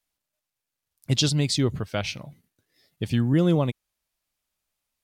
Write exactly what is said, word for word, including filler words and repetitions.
It just makes you a professional. If you really want to